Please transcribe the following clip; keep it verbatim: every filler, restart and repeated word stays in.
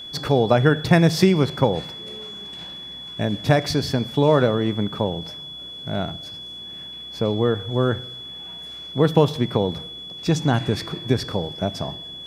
It's cold. I heard Tennessee was cold. And Texas and Florida are even cold. Uh, so we're, we're, we're supposed to be cold. Just not this, this cold, that's all.